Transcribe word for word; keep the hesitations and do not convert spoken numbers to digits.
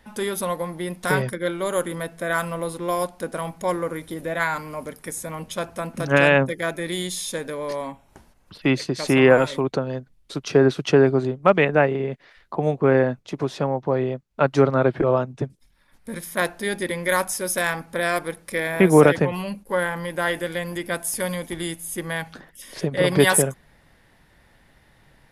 Io sono convinta Sì. anche che loro rimetteranno lo slot, tra un po' lo richiederanno, perché se non c'è tanta Eh, gente che aderisce, devo... Sì, e sì, sì, casomai... assolutamente. Succede, succede così. Va bene, dai, comunque ci possiamo poi aggiornare più avanti. Perfetto, io ti ringrazio sempre, eh, perché sei Figurati, comunque mi dai delle indicazioni utilissime sempre e un mi, as- piacere.